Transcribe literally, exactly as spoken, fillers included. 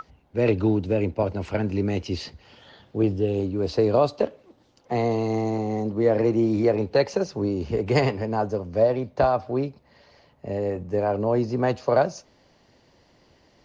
very good, very important friendly matches with the U S A roster. And we are ready here in Texas. We, again, another very tough week. Uh, there are no easy match for us.